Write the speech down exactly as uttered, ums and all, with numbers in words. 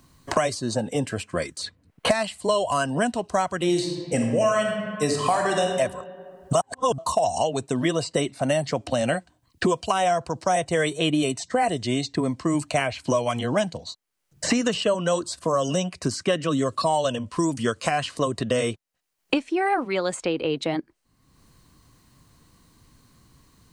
prices and interest rates. Cash flow on rental properties in Warren is harder than ever. But we'll call with the Real Estate Financial Planner to apply our proprietary eighty-eight strategies to improve cash flow on your rentals. See the show notes for a link to schedule your call and improve your cash flow today. If you're a real estate agent,